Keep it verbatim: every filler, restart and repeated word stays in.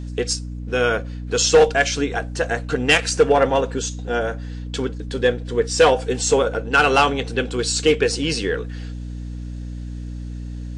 It's the the salt actually at, uh, connects the water molecules uh, to it, to them to itself, and so uh, not allowing it to them to escape as easier.